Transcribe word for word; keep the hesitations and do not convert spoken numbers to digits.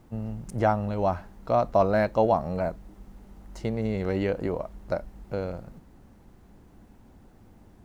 ยังเลยวะก็ตอนแรกก็หวังกับที่นี่ไปเยอะอยู่อะแต่เออ